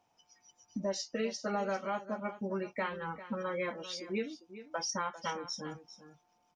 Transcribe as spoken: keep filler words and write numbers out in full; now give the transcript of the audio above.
Després de la derrota republicana en la Guerra Civil passà a França.